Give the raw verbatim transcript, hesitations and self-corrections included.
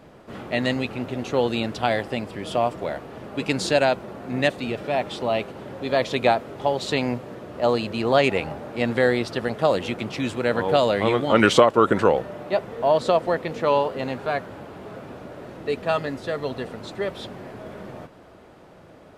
and then we can control the entire thing through software. We can set up nifty effects like we've actually got pulsing L E D lighting in various different colors. You can choose whatever well, color you want. Under software control. Yep, all software control, and in fact, they come in several different strips.